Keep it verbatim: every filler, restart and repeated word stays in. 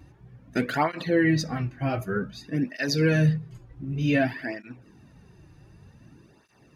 The Commentaries on Proverbs, and Ezra Nehemiah.